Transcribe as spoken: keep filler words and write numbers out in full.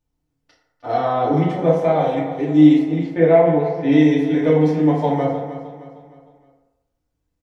A, o ritmo da sala, ele, ele, ele esperava você, ele pegava você de uma forma